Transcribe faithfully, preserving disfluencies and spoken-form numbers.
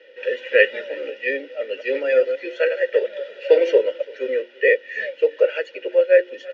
しかし日本の 10, あのじゅうまんえんは普及されないと総務省の発表によってそこから弾き飛ばされて